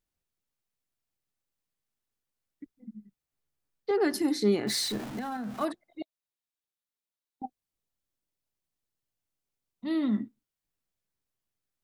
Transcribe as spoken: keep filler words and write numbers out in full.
这个确实也是，像欧洲，嗯。